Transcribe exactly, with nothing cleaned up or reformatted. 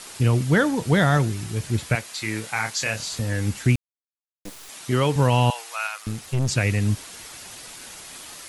you know, where where are we with respect to access and treatment? Your overall um, insight and